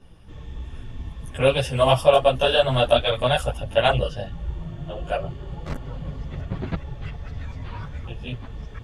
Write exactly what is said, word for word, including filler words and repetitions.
Creo que si no bajo la pantalla no me ataca el conejo, está esperándose a buscarlo. Sí, sí.